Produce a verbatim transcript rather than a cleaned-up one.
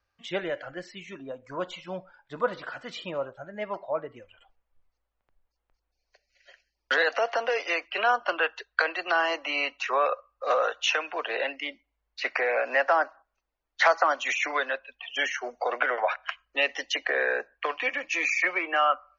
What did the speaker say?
제리아 단대 시주리아 교치중 저버지 같이 친여를 단대 네버 콜레 되어라. 네, 단대 기나 단대 컨디나에 디 저 첨부레 엔디 지그 내다 차장 주슈에네 주슈 거기로 와. 네티 지그 도티주 주슈이나